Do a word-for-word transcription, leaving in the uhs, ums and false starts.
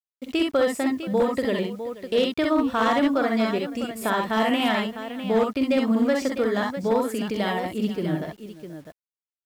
Fifty percent ബോട്ടുകളിൽ ഏറ്റവും ഭാരം കുറഞ്ഞ വ്യക്തി സാധാരണയായി ബോട്ടിന്റെ മുൻവശത്തുള്ള ബോ സീറ്റിലാണ് ഇരിക്കുന്നത്.